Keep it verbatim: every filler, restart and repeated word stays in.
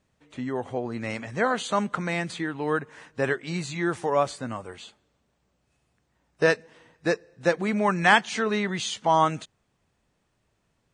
to your holy name. And there are some commands here, Lord, that are easier for us than others. That, that, that we more naturally respond to.